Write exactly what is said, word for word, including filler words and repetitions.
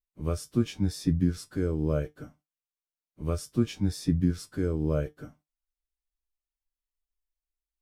Восточно-сибирская лайка. Восточно-сибирская лайка.